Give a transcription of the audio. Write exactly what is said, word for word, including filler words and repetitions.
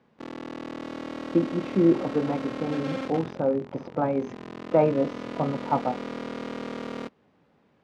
The issue of the magazine also displays Davis on the cover.